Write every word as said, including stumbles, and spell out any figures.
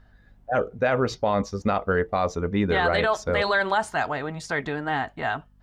that, that response is not very positive either. Yeah, right? they don't. So, they learn less that way when you start doing that. Yeah.